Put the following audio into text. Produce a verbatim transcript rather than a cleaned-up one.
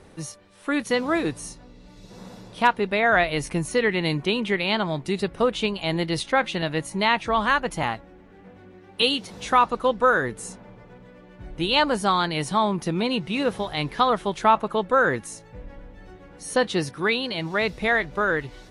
Fruits and roots. Capybara is considered an endangered animal due to poaching and the destruction of its natural habitat. eight. Tropical birds. The Amazon is home to many beautiful and colorful tropical birds, such as green and red parrot bird,